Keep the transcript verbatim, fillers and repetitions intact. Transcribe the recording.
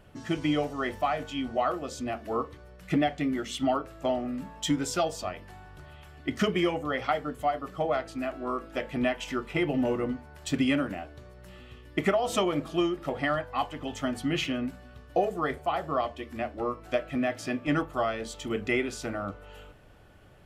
It could be over a five G wireless network connecting your smartphone to the cell site. It could be over a hybrid fiber coax network that connects your cable modem to the internet. It could also include coherent optical transmission over a fiber optic network that connects an enterprise to a data center